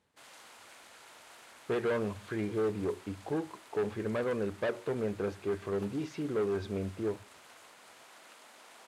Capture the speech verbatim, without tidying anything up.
Perón, Frigerio y Cook confirmaron el pacto mientras que Frondizi lo desmintió.